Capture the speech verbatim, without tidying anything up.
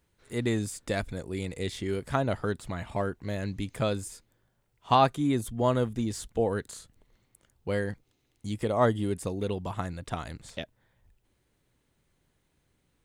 it is definitely an issue. It kind of hurts my heart, man, because hockey is one of these sports where you could argue it's a little behind the times. Yeah.